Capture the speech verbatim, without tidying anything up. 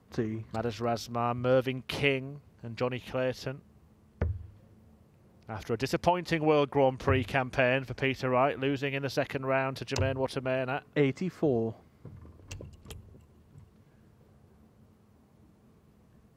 See. Madars Razma, Mervyn King and Johnny Clayton. After a disappointing World Grand Prix campaign for Peter Wright, losing in the second round to Jermaine Wattimena. eighty-four.